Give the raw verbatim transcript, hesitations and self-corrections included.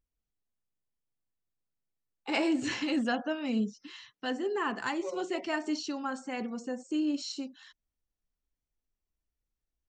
É, ex- exatamente. Fazer nada. Aí, se você quer assistir uma série, você assiste.